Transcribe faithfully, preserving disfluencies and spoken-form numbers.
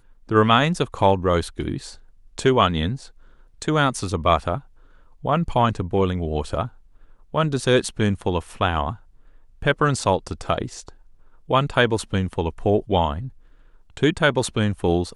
the remains of cold roast goose, two onions, two ounces of butter, one pint of boiling water, one dessertspoonful of flour, pepper and salt to taste, one tablespoonful of port wine, two tablespoonfuls